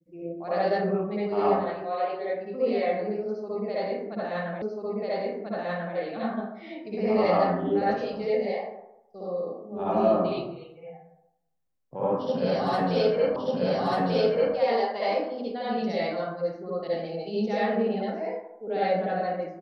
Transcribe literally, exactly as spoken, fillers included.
जी, और अगर ग्रुप में कोई हमारी और एक लड़की कोई ऐड हुई तो उसको भी पहले से बताना पड़े उसको भी पहले से बताना पड़ेगा कि भई ऐसा हाँ, ये पूरा चेंजेस है, तो वो भी हाँ, देख लेते हैं। बहुत ठीक है, और बेहतरीन लग रहा है, बहुत प्लेलिस्ट और बेहतरीन लग रहा है। प्लेलिस्ट क्या लगता है कि कितना दिन जाएगा हमको एक्सप्लोर करने में? तीन चार दिन या फिर पूरा वृंदावन एक्स